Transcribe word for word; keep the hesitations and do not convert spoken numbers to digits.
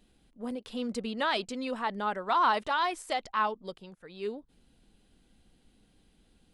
When it came to be night and you had not arrived, I set out looking for you.